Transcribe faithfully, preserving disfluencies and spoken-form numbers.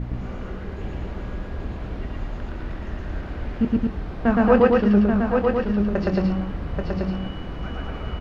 Находится, находится, находится.